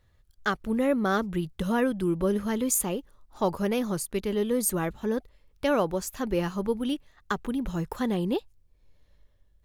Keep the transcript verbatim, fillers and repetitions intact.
আপোনাৰ মা বৃদ্ধ আৰু দুৰ্বল হোৱালৈ চাই সঘনাই হস্পিটেললৈ যোৱাৰ ফলত তেওঁৰ অৱস্থা বেয়া হ'ব বুলি আপুনি ভয় খোৱা নাইনে?